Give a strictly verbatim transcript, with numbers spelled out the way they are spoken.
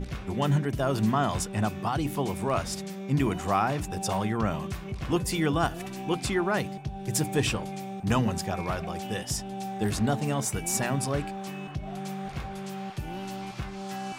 one hundred thousand miles and a body full of rust into a drive that's all your own. Look to your left, look to your right. It's official. No one's got a ride like this. There's nothing else that sounds like,